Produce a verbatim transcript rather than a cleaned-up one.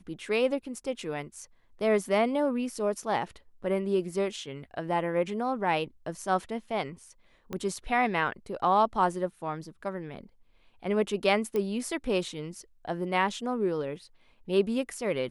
betray their constituents, there is then no resource left but in the exertion of that original right of self-defense which is paramount to all positive forms of government, and which against the usurpations of the national rulers may be exerted